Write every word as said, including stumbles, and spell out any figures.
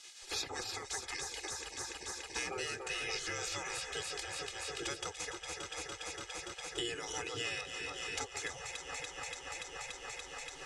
de Tokyo. Il reliait Tokyo.